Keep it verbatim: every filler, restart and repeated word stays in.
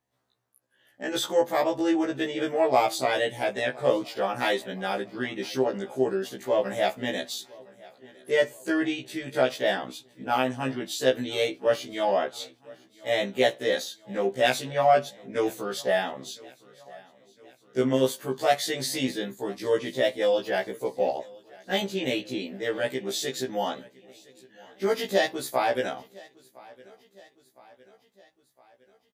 And the score probably would have been even more lopsided had their coach, John Heisman, not agreed to shorten the quarters to twelve and a half minutes. They had thirty-two touchdowns, nine hundred seventy-eight rushing yards. And get this, no passing yards, no first downs. The most perplexing season for Georgia Tech Yellow Jacket football. nineteen eighteen, their record was six and one. Georgia Tech was five and oh.